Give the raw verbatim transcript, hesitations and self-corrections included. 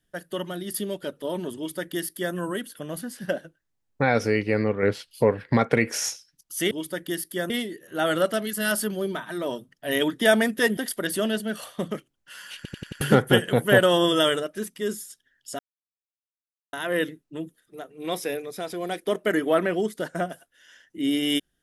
actor malísimo que a todos nos gusta, que es Keanu Reeves, ¿conoces? Ah, sí, Keanu Reeves por Matrix. Sí, me gusta que es Keanu. Y la verdad a mí se me hace muy malo. Eh, últimamente en tu expresión es mejor, Pe- pero la verdad es que es, a ver, no, no- no sé, no se hace buen actor, pero igual me gusta. Y